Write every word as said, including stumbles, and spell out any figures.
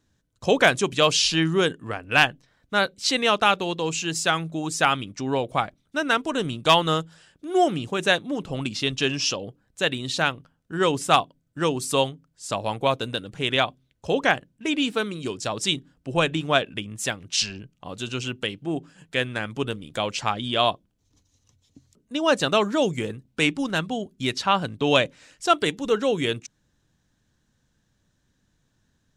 口感就比较湿润软烂。那馅料大多都是香菇、虾米、猪肉块。那南部的米糕呢，糯米会在木桶里先蒸熟，再淋上肉臊、肉松、小黄瓜等等的配料，口感粒粒分明有嚼劲，不会另外淋酱汁、哦、这就是北部跟南部的米糕差异哦。另外讲到肉圆，北部南部也差很多耶，像北部的肉圆